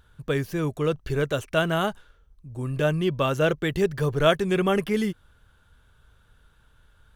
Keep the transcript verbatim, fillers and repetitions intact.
पैसे उकळत फिरत असताना गुंडांनी बाजारपेठेत घबराट निर्माण केली.